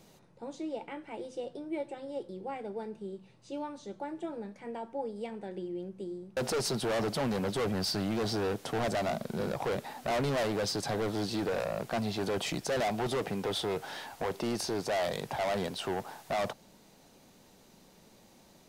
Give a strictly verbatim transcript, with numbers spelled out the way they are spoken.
同时也安排一些音乐专业以外的问题，希望使观众能看到不一样的李云迪。这次主要的重点的作品是一个是图画展览会，然后另外一个是柴可夫斯基的钢琴协奏曲。这两部作品都是我第一次在台湾演出，然后。